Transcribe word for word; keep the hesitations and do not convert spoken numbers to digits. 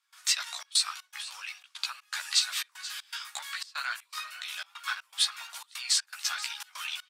si accusa ijoolleen kan isa fe'u qopheessaadhaan yoo wangeelaa ana dhuusama kootii sagantaa keenya waliin